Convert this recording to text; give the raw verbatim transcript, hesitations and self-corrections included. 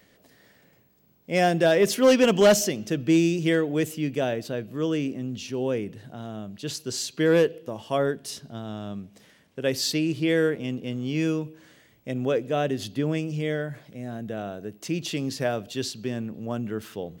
And uh, it's really been a blessing to be here with you guys. I've really enjoyed um, just the spirit, the heart um, that I see here in, in you and what God is doing here. And uh, the teachings have just been wonderful.